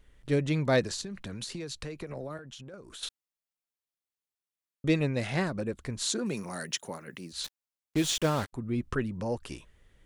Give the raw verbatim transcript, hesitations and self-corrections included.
Judging by the symptoms, he has taken a large dose. Been in the habit of consuming large quantities. His stock would be pretty bulky.